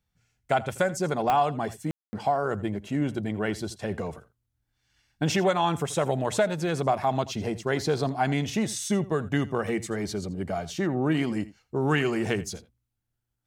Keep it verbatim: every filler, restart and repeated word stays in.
got defensive and allowed my fear and horror of being accused of being racist take over. And she went on for several more sentences about how much she hates racism. I mean, she super duper hates racism, you guys. She really, really hates it.